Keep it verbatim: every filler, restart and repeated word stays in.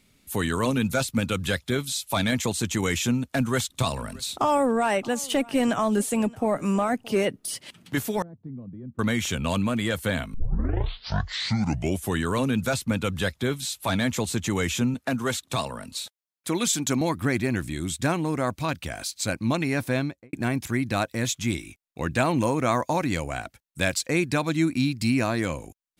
for your own investment objectives, financial situation, and risk tolerance. All right, let's check in on the Singapore market. Before acting on the information on Money F M, suitable for your own investment objectives, financial situation, and risk tolerance. To listen to more great interviews, download our podcasts at money f m eight ninety-three dot s g or download our audio app. That's A W E D I O.